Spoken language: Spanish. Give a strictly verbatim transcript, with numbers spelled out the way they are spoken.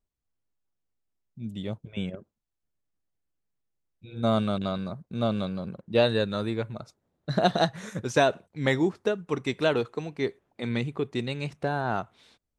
Dios mío. No, no, no, no, no, no, no, no, ya, ya no digas más. O sea, me gusta porque, claro, es como que en México tienen esta.